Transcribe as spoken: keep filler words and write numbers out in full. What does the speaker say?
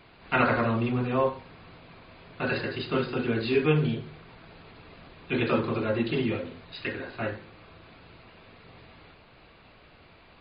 あなたからの御胸を私たち一人一人は十分に受け取ることができるようにしてください。